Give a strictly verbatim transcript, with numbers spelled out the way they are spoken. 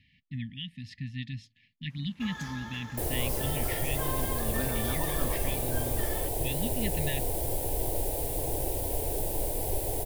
in their office because they just like looking at the World Map and saying, I'm going to travel the world, I'm going to year round travel the world. By looking at the map,